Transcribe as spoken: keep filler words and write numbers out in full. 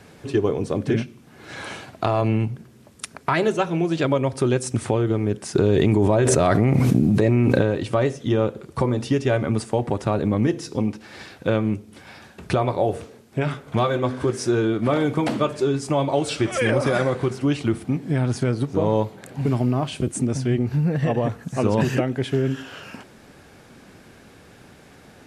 hier bei uns am Tisch. Ja. Ähm, eine Sache muss ich aber noch zur letzten Folge mit äh, Ingo Wald sagen, denn äh, ich weiß, ihr kommentiert ja im M S V-Portal immer mit und ähm, klar, mach auf. Ja. Marvin macht kurz, äh, Marvin kommt grad, äh, ist noch am Ausschwitzen, er muss ja einmal kurz durchlüften. Ja, das wäre super. So. Ich bin noch am Nachschwitzen, deswegen, aber alles so. Gut, danke schön.